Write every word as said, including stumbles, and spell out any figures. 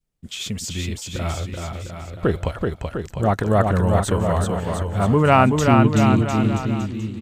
She seems to be uh, uh, pretty good player, pretty good player, pretty good player. Rockin', rockin', and roll so far. Uh, moving on, moving on.